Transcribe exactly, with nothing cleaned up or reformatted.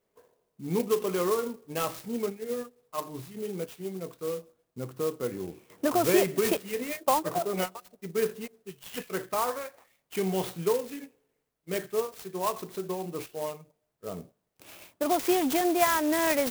Nuk do tolerojmë në asnjë mënyrë abuzimin me çmimin në këtë në këtë periudhë. Dhe i bëj thirrje, për këtë nga i bëj thirrje të gjithë tregtarëve që mos lozin me këtë situatë sepse do ndëshkohen rënd. Ndërkohë si është gjendja në